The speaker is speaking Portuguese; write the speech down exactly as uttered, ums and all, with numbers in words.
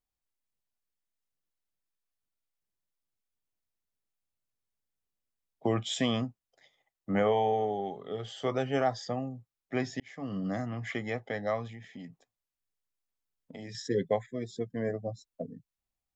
Curto sim. Meu, eu sou da geração PlayStation um, né? Não cheguei a pegar os de fita. E você, qual foi o seu primeiro console?